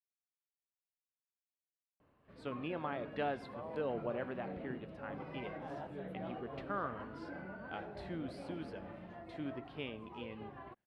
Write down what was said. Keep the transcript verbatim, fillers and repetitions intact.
So Nehemiah does fulfill whatever that period of time is, and he returns uh, to Susa, to the king in